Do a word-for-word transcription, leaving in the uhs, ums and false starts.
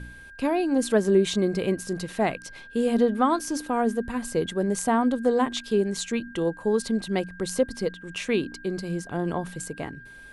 Carrying this resolution into instant effect, he had advanced as far as the passage when the sound of the latchkey in the street door caused him to make a precipitate retreat into his own office again.